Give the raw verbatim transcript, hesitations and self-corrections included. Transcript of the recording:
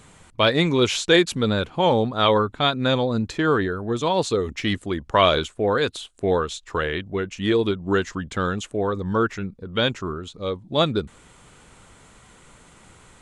By English statesmen at home, our continental interior was also chiefly prized for its forest trade, which yielded rich returns for the merchant adventurers of London.